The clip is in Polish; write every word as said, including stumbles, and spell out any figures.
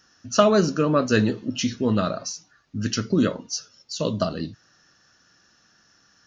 "Całe zgromadzenie ucichło naraz, wyczekując, co dalej."